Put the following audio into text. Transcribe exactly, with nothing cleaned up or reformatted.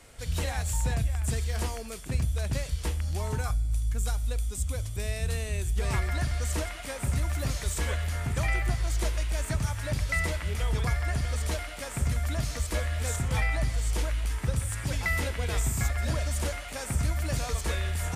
The cassette, take it home and peep the hit. Word up, cause I flipped the script, there it is, baby. Yo, I flipped the script cause you flipped the script. Don't you flip the script because yo, I flipped the script. You know yo, I flipped the script cause you flipped the script. Cause I flipped the script, the script. I flipped the script, the script cause you flipped the script.